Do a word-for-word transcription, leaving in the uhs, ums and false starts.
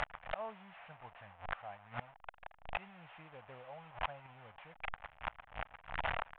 Oh, you simpleton, cried Nemo. Didn't you see that they were only playing you a trick?